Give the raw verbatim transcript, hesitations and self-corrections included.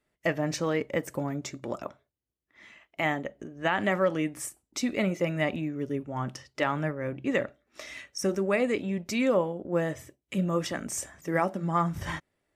eventually it's going to blow. And that never leads to anything that you really want down the road either. So the way that you deal with emotions throughout the month